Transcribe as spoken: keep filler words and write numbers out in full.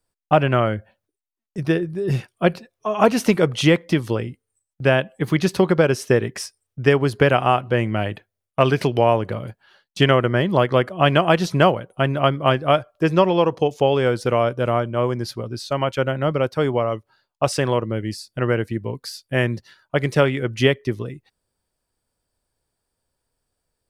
I don't know. The, the, I, I just think objectively that if we just talk about aesthetics, there was better art being made a little while ago. Do you know what I mean? Like, like I know, I just know it. I, I'm, I, I, there's not a lot of portfolios that I that I know in this world. There's so much I don't know, but I tell you what, I've I've seen a lot of movies and I read a few books, and I can tell you objectively.